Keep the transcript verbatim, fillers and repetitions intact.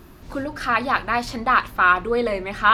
คุณลูกค้าอยากได้ชั้นดาดฟ้าด้วยเลยไหมคะ